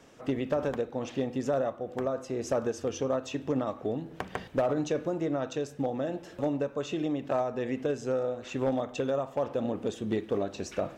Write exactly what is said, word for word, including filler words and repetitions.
Activitatea de conștientizare a populației s-a desfășurat și până acum, dar începând din acest moment vom depăși limita de viteză și vom accelera foarte mult pe subiectul acesta.